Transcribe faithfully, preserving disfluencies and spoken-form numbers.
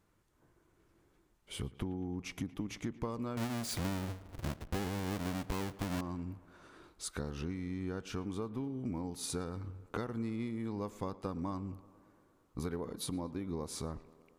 Все тучки, тучки понависли, над полем пал туман. Скажи, о чем задумался Корнилов атаман? Заливаются молодые голоса.